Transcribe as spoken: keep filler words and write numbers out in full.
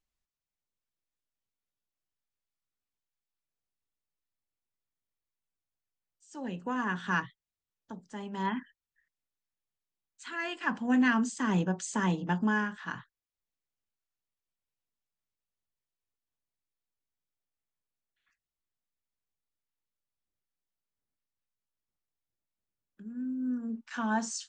สวยกว่าค่ะตกใจไหมใช่ค่ะเพราะว่าน้ำใสแบบใสมากๆค่ะอืมคอส